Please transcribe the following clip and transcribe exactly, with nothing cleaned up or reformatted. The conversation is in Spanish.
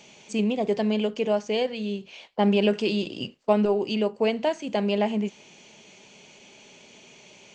Sí, mira, yo también lo quiero hacer y también lo que y y cuando y lo cuentas y también la gente